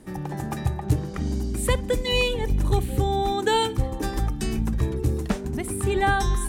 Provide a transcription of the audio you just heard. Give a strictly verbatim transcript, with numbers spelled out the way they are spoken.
Cette nuit est profonde, mais si l'âme